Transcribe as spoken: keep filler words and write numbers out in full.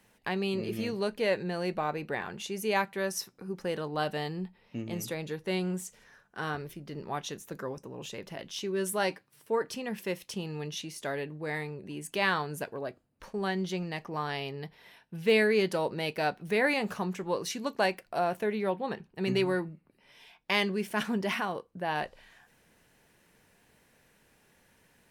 I mean, mm-hmm. if you look at Millie Bobby Brown, she's the actress who played Eleven mm-hmm. in Stranger Things. Um, if you didn't watch it, it's the girl with the little shaved head. She was like fourteen or fifteen when she started wearing these gowns that were like plunging neckline, very adult makeup, very uncomfortable. She looked like a thirty-year-old woman. I mean, mm-hmm. they were... And we found out that